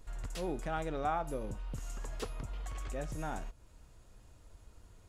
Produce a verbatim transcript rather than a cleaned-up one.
Oh, can I get a lob though? Guess not.